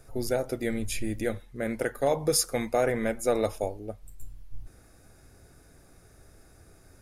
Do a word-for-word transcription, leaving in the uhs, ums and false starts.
Accusato di omicidio, mentre Cobb scompare in mezzo alla folla.